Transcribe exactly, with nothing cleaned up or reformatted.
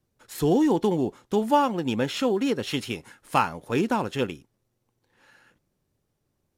所有动物都忘了你们狩猎的事情，返回到了这里。